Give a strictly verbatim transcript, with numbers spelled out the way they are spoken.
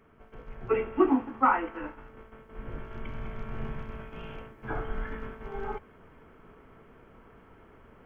But it wouldn't surprise her.